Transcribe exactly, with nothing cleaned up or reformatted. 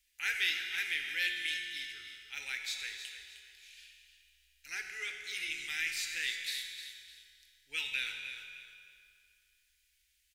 I'm a, I'm a red meat eater. I like steak. And I grew up eating my steaks well done.